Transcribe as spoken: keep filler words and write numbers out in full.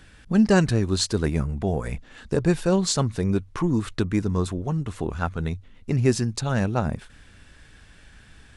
When Dante was still a young boy, there befell something that proved to be the most wonderful happening in his entire life.